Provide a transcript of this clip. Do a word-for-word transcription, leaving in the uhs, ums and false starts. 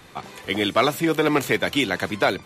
En el Palacio de la Merced, aquí en la capital.